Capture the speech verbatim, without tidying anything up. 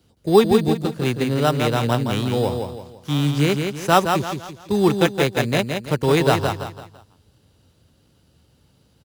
कोई भी बुक खरीदने का मेरा मन नहीं हुआ कि ये सब कुछ धूड़ घट्टे कन्नै खटोए दा।